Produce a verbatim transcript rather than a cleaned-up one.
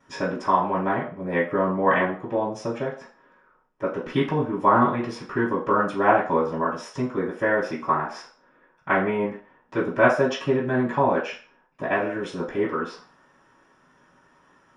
said to Tom one night when they had grown more amicable on the subject, that the people who violently disapprove of Burns' radicalism are distinctly the Pharisee class. I mean, they're the best educated men in college, the editors of the papers.